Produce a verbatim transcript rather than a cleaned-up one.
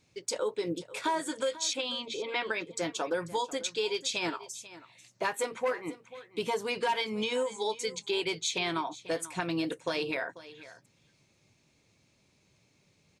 to open because of the change in membrane potential. They're voltage-gated channels. That's important because we've got a new voltage-gated channel that's coming into play here.